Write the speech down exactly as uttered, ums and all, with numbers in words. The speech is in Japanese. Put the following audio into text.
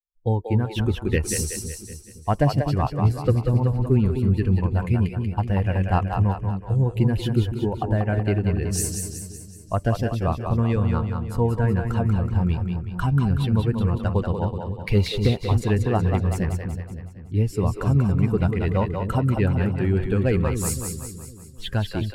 大きな祝福です。私たちは水と御霊の福音を信じる者だけに与えられたこの大きな祝福を与えられているのです。私たちはこのような壮大な神の民、神のしもべとなったことを決して忘れてはなりません。イエスは神の御子だけれど神ではないという人がいます。しかし